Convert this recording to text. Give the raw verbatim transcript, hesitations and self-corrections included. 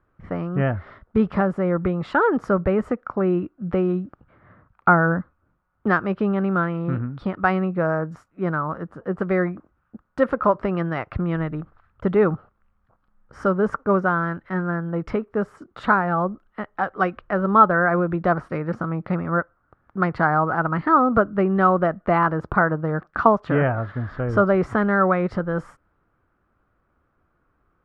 thing yeah. because they are being shunned. So basically, they are not making any money, mm-hmm. can't buy any goods. You know, it's it's a very difficult thing in that community to do. So this goes on, and then they take this child. Uh, like, as a mother, I would be devastated if somebody came and ripped my child out of my house, but they know that that is part of their culture. Yeah, I was going to say. So they send her away to this